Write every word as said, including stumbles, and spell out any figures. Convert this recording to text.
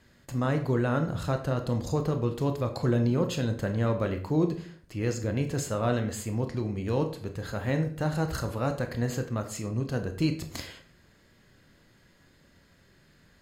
מאי גולן, אחת התומכות הבולטות והקולניות של נתניהו בליכוד, תהיה סגנית השרה למשימות לאומיות ותכהן תחת חברת הכנסת מהציונות הדתית.